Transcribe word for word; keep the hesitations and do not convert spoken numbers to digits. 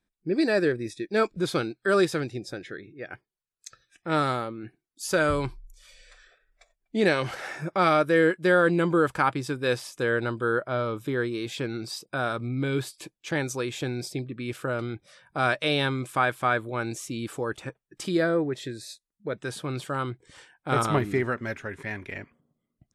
Maybe neither of these do. Nope, this one, early seventeenth century. Yeah. Um. So, you know, uh, there there are a number of copies of this. There are a number of variations. Uh, most translations seem to be from uh, A M five fifty-one C four T O, which is what this one's from. That's um, my favorite Metroid fan game.